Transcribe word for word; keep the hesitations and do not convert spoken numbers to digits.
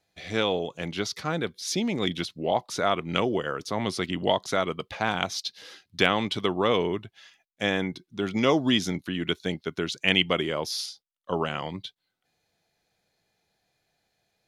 hill and just kind of seemingly just walks out of nowhere. It's almost like he walks out of the past down to the road, and there's no reason for you to think that there's anybody else around.